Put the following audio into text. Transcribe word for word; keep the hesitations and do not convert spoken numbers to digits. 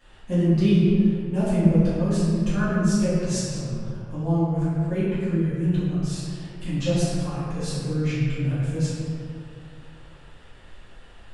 And indeed, nothing but the most determined skepticism, along with a great degree of indolence, can justify this aversion to metaphysics.